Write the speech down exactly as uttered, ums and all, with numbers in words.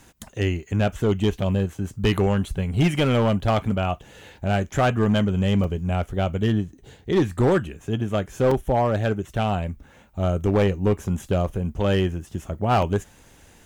a an episode just on this this big orange thing. He's gonna know what I'm talking about, and I tried to remember the name of it and now I forgot. But it is it is gorgeous. It is like so far ahead of its time, uh, the way it looks and stuff and plays. It's just like, wow, this